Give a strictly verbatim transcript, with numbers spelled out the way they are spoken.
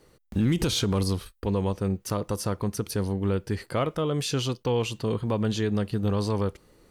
Mi też się bardzo podoba ten, ta cała koncepcja w ogóle tych kart, ale myślę, że to, że to chyba będzie jednak jednorazowe.